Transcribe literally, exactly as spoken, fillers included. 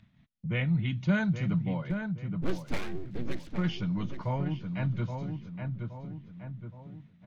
Then he turned to the boy. This time his expression was cold and distant and distant and distant.